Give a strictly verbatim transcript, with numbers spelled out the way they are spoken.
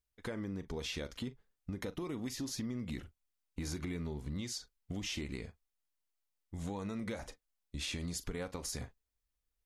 каменной площадки, на которой высился менгир, и заглянул вниз в ущелье. «Вон он, гад! Еще не спрятался!»